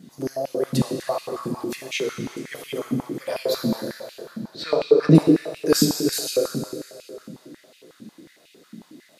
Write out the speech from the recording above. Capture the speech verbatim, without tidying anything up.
more retail property in the future if we don't put housing there. So I think this, this is a